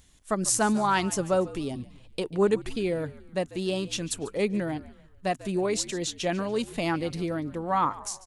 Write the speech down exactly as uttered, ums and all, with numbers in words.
From some lines of Oppian, it would appear that the ancients were ignorant that the oyster is generally found adhering to rocks,